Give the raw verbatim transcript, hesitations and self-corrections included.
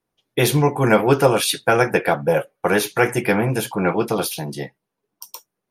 És molt conegut a l'arxipèlag de Cap Verd, però és pràcticament desconegut a l'estranger.